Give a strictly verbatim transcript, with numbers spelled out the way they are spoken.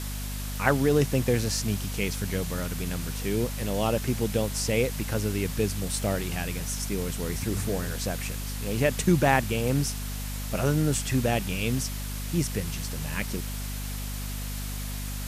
I really think there's a sneaky case for Joe Burrow to be number two, and a lot of people don't say it because of the abysmal start he had against the Steelers where he threw four interceptions. You know, he had two bad games, but other than those two bad games, he's been just immaculate.